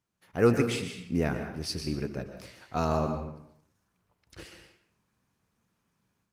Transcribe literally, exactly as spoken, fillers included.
I don't think she. Yeah, let's just leave it at that. Um,